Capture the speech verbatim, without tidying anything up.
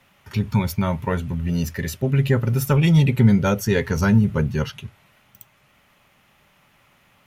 откликнулась на просьбу Гвинейской Республики о предоставлении рекомендаций и оказании поддержки.